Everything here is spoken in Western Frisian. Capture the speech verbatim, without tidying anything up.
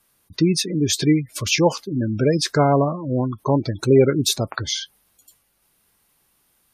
De tiidsindustry fersjocht yn in breed skala oan kant-en-kleare útstapkes.